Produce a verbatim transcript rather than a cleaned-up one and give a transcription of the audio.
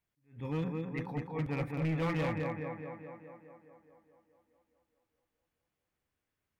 de Dreux, nécropole de la famille d'Orléans.